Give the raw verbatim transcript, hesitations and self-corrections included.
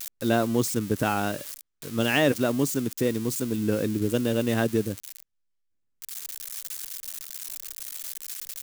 لا مسلم بتاع، ما انا عارف، لا مسلم التاني، مسلم اللي, اللي بيغني اغاني هاديه ده.